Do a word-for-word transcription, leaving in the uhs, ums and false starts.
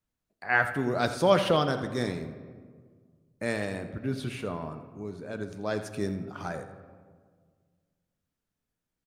after I saw Sean at the game, and producer Sean was at his light skin height.